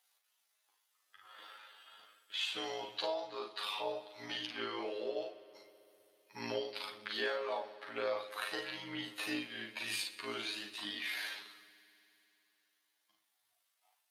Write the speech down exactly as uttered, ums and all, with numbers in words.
Ce montant de trente mille euros montre bien l'ampleur très limitée du dispositif.